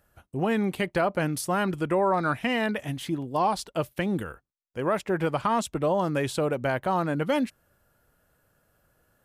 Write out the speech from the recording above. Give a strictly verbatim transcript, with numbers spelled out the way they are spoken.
The wind kicked up and slammed the door on her hand, and she lost a finger. They rushed her to the hospital, and they sewed it back on, and eventually